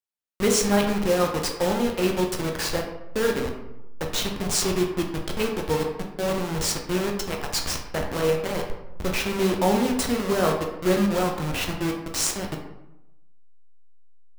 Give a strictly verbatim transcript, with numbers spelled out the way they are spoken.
Miss Nightingale was only able to accept thirty, but she considered he'd be capable of performing the severe tasks that lay ahead, for she knew only too well the grim welcome she would receive.